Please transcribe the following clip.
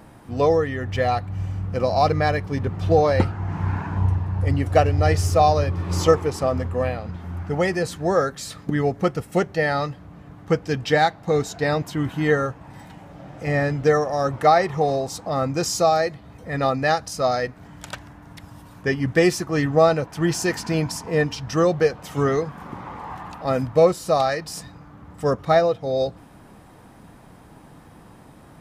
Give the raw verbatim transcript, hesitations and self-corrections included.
lower your jack, it'll automatically deploy and you've got a nice solid surface on the ground. The way this works, we will put the foot down, put the jack post down through here, and there are guide holes on this side and on that side that you basically run a three sixteenths inch drill bit through on both sides for a pilot hole.